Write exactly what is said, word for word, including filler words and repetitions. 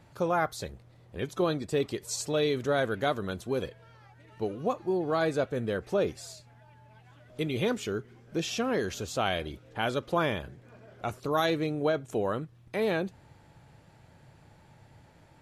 collapsing, and it's going to take its slave driver governments with it. But what will rise up in their place? In New Hampshire, the Shire Society has a plan, a thriving web forum, and